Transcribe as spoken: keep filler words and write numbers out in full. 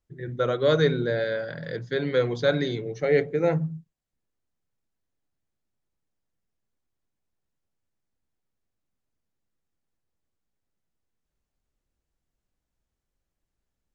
الدرجات ال- الفيلم مسلي ومشيق كده.